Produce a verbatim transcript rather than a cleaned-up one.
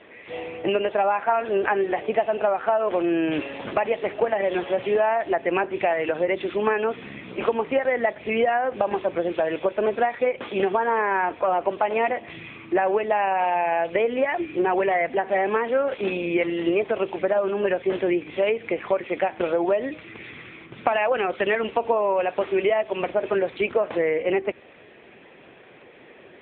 en donde trabajan, las chicas han trabajado con varias escuelas de nuestra ciudad la temática de los derechos humanos, y como cierre de la actividad vamos a presentar el cortometraje y nos van a acompañar la abuela Delia, una abuela de Plaza de Mayo, y el nieto recuperado número ciento dieciséis, que es Jorge Castro Reuel, para bueno tener un poco la posibilidad de conversar con los chicos eh, en este